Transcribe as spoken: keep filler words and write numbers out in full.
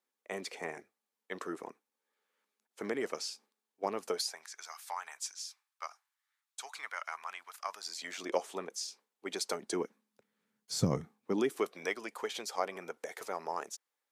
and can improve on. For many of us, one of those things is our finances, but talking about our money with others is usually off limits. We just don't do it. So, we're left with niggly questions hiding in the back of our minds.